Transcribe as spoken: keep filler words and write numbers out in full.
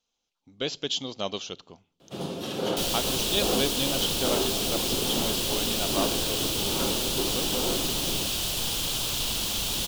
Bezpečnosť nadovšetko. Ak už dnes web nenačítaľa, kde si zabezpečené spojenie na bázu